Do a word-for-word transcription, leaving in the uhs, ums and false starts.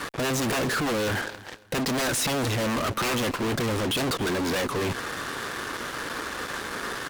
but as he got cooler, that did not seem to him a project worthy of a gentleman exactly.